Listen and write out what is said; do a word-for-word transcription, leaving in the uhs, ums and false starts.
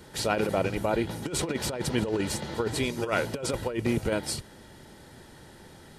Excited about anybody. This one excites me the least for a team that right. doesn't play defense.